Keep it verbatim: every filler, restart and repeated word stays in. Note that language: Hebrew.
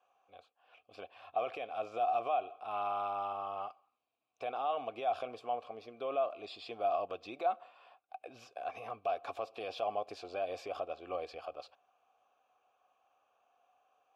אבל כן, אז אבל טן אר מגיע החל מ-שבע מאות וחמישים דולר ל-שישים וארבע ג'יגה. אני קפצתי ישר, אמרתי שזה ה-אס אי החדש, זה לא ה-אס אי החדש.